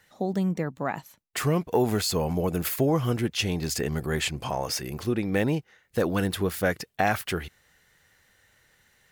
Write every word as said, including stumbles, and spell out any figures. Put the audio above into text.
holding their breath. Trump oversaw more than four hundred changes to immigration policy, including many that went into effect after he